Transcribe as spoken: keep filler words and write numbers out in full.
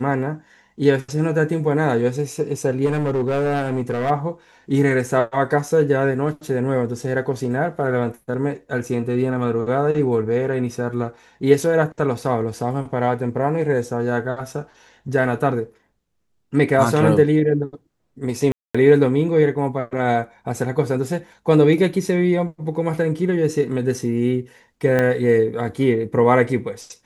semana y a veces no te da tiempo a nada. Yo a veces eh, salía en la madrugada a mi trabajo y regresaba a casa ya de noche de nuevo. Entonces era cocinar para levantarme al siguiente día en la madrugada y volver a iniciarla. Y eso era hasta los sábados. Los sábados me paraba temprano y regresaba ya a casa ya en la tarde. Me quedaba Ah, solamente claro. libre el, do- mi- sí, libre el domingo y era como para hacer las cosas. Entonces, cuando vi que aquí se vivía un poco más tranquilo, yo deci- me decidí que, eh, aquí, probar aquí, pues.